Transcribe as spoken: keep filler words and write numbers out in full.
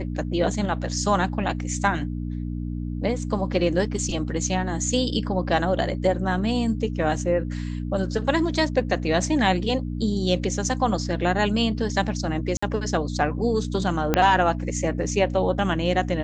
expectativas en la persona con la que están. ¿Ves? Como queriendo de que siempre sean así y como que van a durar eternamente, que va a ser, cuando tú pones muchas expectativas en alguien y empiezas a conocerla realmente, esta persona empieza pues a buscar gustos, a madurar o a crecer de cierta u otra manera, a tener